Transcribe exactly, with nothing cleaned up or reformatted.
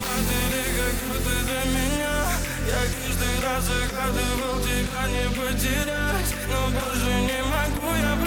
Смотри, как будто для меня. Я каждый раз загадывал тебя не потерять, но больше не могу я.